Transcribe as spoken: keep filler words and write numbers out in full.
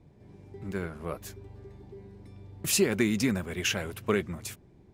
Да вот. Все до единого решают прыгнуть